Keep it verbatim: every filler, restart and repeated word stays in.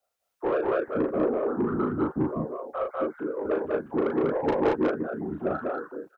Poeta